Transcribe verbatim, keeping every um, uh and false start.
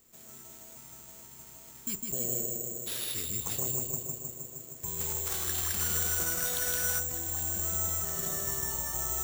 一波天空。